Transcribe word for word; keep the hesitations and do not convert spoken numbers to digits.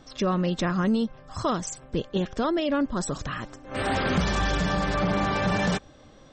جامعه جهانی خواست به اقدام ایران پاسخ دهد.